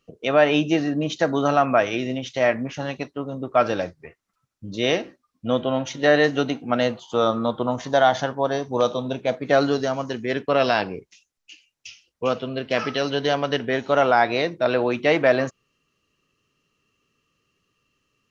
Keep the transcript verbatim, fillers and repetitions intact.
এবার এই যে জিনিসটা বুঝালাম ভাই, এই জিনিসটা অ্যাডমিশনের ক্ষেত্রেও কিন্তু কাজে লাগবে, যে নতুন অংশীদারের যদি মানে নতুন অংশীদার আসার পরে পুরাতনদের ক্যাপিটাল যদি আমাদের বের করা লাগে, পুরাতনদের ক্যাপিটাল যদি আমাদের বের করা লাগে তাহলে ওইটাই ব্যালেন্স